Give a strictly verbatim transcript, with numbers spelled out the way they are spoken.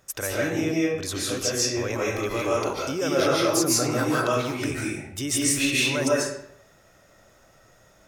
Строение в результате военного переворота, и она жалуется на набор еды. Действующая власть